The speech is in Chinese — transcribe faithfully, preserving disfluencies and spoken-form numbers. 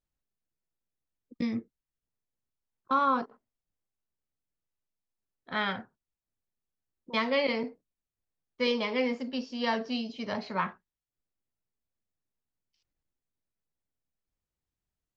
嗯，哦，嗯，两个人，对，两个人是必须要聚一聚的，是吧？